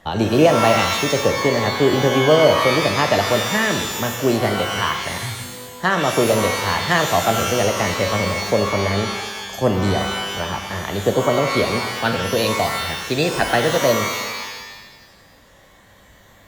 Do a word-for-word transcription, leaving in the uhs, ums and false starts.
หลีกเลี่ยงไบแอสที่จะเกิดขึ้นนะครับคืออินเทอร์วิวเวอร์คนที่สัมภาษณ์แต่ละคนห้ามมาคุยกันเด็ดขาดนะห้ามมาคุยกันเด็ดขาดห้ามขอความเห็นซึ่งกันและกันเป็นความเห็นของคนคนนั้นคนเดียวนะครับอ่าอันนี้คือทุกคนต้องเขียนความเห็นของตัวเองก่อนนะครับทีนี้ถัดไปก็จะเป็น